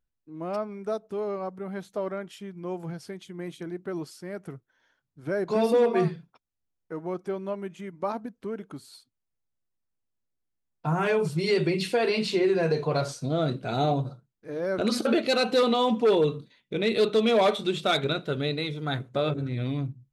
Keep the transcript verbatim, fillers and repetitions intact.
Mano, ainda tô. Eu abri um restaurante novo recentemente ali pelo centro. Velho, Qual o pensa numa. nome? Eu botei o nome de Barbitúricos. Ah, eu vi, é bem diferente ele, né? Decoração e tal. É, eu Eu não quis. sabia que era teu, não, pô. Eu, nem, eu tomei o out do Instagram também, nem vi mais porra nenhuma.